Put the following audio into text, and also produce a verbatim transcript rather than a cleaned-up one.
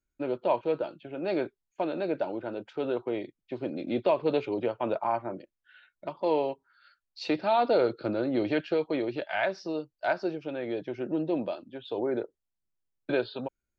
那个倒车档，就是那个放在那个档位上的车子会就会你你倒车的时候就要放在 R 上面，然后其他的可能有些车会有一些 S S 就是那个就是润动板，就所谓的的时髦